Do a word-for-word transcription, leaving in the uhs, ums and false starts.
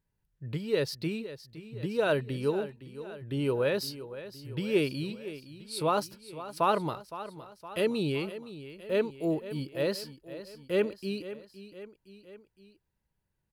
DST, DRDO, DOS, DAE, स्वास्थ्य, pharma, MEA, MoES, ME